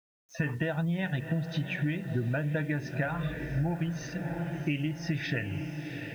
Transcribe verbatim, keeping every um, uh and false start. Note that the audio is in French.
Cette dernière est constituée de Madagascar, Maurice et les Seychelles.